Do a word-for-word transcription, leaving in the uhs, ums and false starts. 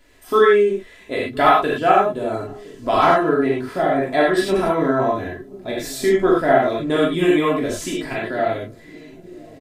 free. It got the job done. But I remember getting crowded every single time we were on there. Like, super crowded. Like, no, you don't, you don't get a seat kind of crowded.